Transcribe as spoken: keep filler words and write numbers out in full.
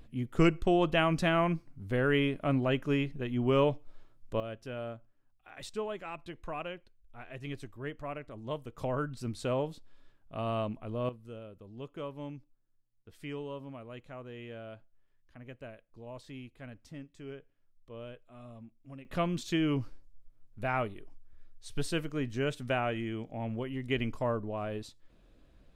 You could pull downtown. Very unlikely that you will. But uh, I still like Optic product. I, I think it's a great product. I love the cards themselves. Um, I love the, the look of them, the feel of them. I like how they uh, kind of get that glossy kind of tint to it. But um, when it comes to value, specifically just value on what you're getting card-wise,